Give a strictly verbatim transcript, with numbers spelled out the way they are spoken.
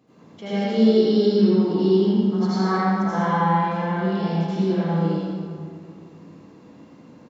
Jackie Yi Ru Ying Osman Zailani and P Ramlee